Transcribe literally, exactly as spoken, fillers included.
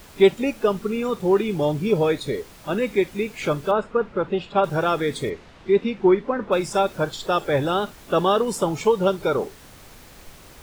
કેટલીક કંપનીઓ થોડી મોંઘી હોય છે અને કેટલીક શંકાસ્પદ પ્રતિષ્ઠા ધરાવે છે, તેથી કોઈ પણ પૈસા ખર્ચતા પહેલા તમારું સંશોધન કરો.